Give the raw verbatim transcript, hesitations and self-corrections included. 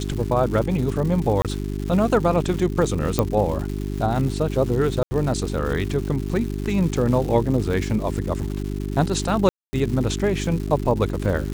to provide revenue from imports, another relative to prisoners of war, and such others as were necessary to complete the internal organization of the government and establish the administration of public affairs.